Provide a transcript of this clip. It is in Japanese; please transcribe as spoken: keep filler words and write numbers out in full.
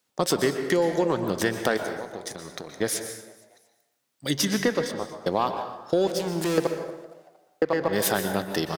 まず別表後のにの全体像はこちらの通りです。位置づけとしましては、法人税倍明細になっていま